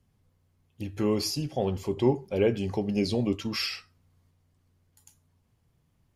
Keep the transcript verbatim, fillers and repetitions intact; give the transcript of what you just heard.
Il peut aussi prendre une photo à l'aide d'une combinaison de touches.